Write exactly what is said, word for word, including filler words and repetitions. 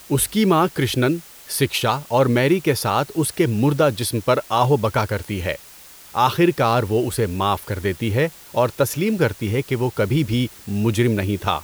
اس کی ماں کرشنن، سکشا اور میری کے ساتھ اس کے مردہ جسم پر آہ و بکا کرتی ہے۔ آخر کار وہ اسے معاف کر دیتی ہے اور تسلیم کرتی ہے کہ وہ کبھی بھی مجرم نہیں تھا۔